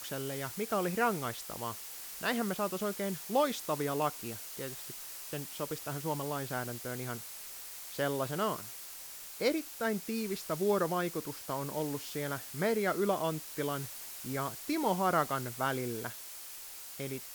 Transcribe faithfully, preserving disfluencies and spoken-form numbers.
ja mikä oli rangaistavaa. Näinhän me saataisiin oikein loistavia lakia. Tietysti sen sopisi tähän Suomen lainsäädäntöön ihan sellaisenaan. Erittäin tiivistä vuorovaikutusta on ollut siellä Merja Ylä-Anttilan ja Timo Harakan välillä. Eli